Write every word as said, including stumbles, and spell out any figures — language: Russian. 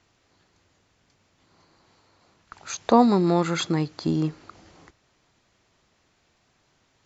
что мы можешь найти